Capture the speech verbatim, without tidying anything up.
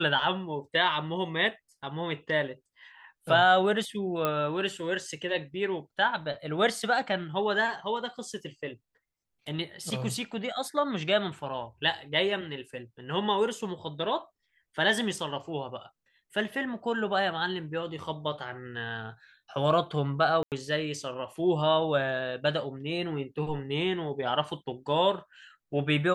ولد عمه وبتاع، عمهم مات، عمهم التالت. اه. فورثوا ورثوا ورث كده كبير وبتاع. ب- الورث بقى كان هو ده هو ده قصة الفيلم. ان سيكو اه. سيكو دي اصلا مش جايه من فراغ، لا جايه من الفيلم، ان هم ورثوا مخدرات فلازم يصرفوها بقى. فالفيلم كله بقى يا معلم بيقعد يخبط عن آه، حواراتهم بقى، وازاي يصرفوها، وبدأوا منين وينتهوا منين، وبيعرفوا التجار وبيبيعوا